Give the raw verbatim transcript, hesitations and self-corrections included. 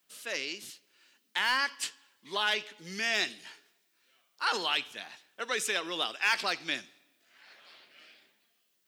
faith, act like men. I like that. Everybody say that real loud. Act like men.